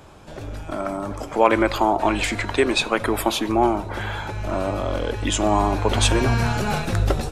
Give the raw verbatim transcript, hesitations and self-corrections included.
euh, pour pouvoir les mettre en, en difficulté, mais c'est vrai qu'offensivement, euh, ils ont un potentiel énorme.